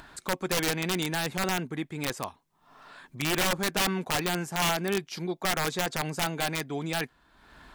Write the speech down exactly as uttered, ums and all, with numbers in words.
스코프 대변인은 이날 현안 브리핑에서 미러 회담 관련 사안을 중국과 러시아 정상 간에 논의할